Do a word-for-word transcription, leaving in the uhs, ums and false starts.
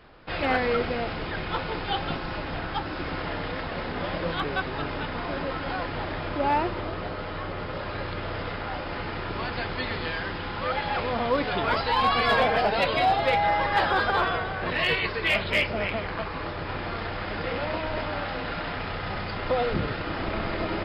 scary is it? Where? Why is that bigger there? Oh, it's bigger. It's bigger.